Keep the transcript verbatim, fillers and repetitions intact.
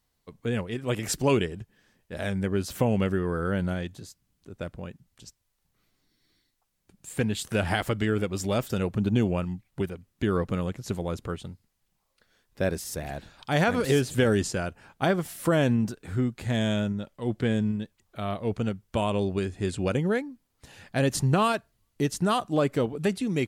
you know, it like exploded, and there was foam everywhere, and I just at that point just finished the half a beer that was left and opened a new one with a beer opener like a civilized person. That is sad. I have. A, it is very sad. I have a friend who can open uh, open a bottle with his wedding ring, and it's not. It's not like a. They do make